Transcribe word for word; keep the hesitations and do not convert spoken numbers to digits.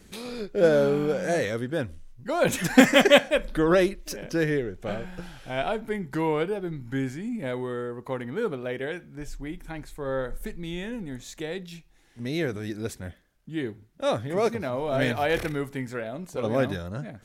Uh, hey, how have you been? Good. Great to hear it, pal. Uh, I've been good. I've been busy. Uh, we're recording a little bit later this week. Thanks for fitting me in in your schedule. Me or the listener? You. Oh, you're welcome. You know, I, mean, I, I had to move things around. So, what am I doing, huh? Yeah.